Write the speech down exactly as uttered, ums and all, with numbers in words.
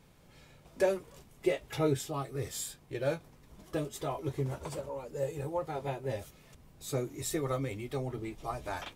Don't get close like this, you know. Don't start looking at, is that all right there? You know, what about that there? So you see what I mean? You don't want to be like that.